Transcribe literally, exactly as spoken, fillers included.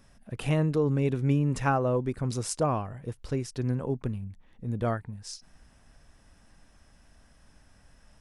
A candle made of mean tallow becomes a star if placed in an opening in the darkness.